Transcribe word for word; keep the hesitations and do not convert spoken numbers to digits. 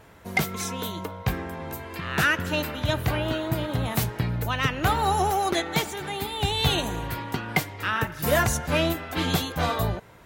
You see, I can't be a friend when I know that this is the end. I just can't be alone.